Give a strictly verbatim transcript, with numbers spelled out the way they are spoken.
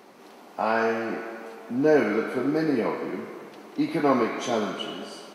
I know that for many of you, economic challenges